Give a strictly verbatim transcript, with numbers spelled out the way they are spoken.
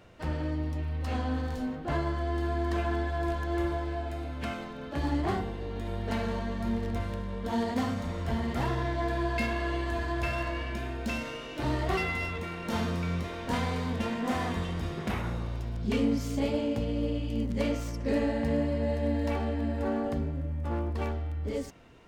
You say this girl